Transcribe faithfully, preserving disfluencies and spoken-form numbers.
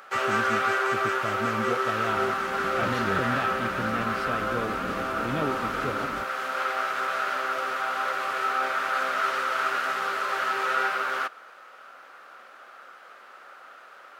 isn't it, the big five, knowing what they are, and then from that you can then say, well, we know what we've got.